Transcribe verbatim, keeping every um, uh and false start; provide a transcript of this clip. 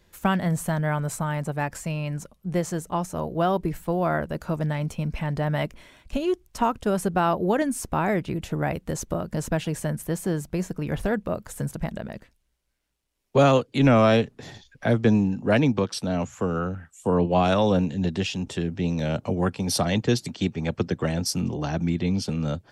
front and center on the science of vaccines. This is also well before the COVID nineteen pandemic. Can you talk to us about what inspired you to write this book, especially since this is basically your third book since the pandemic? Well, you know, I, I've been writing books now for, for a while, and in addition to being a, a working scientist and keeping up with the grants and the lab meetings and the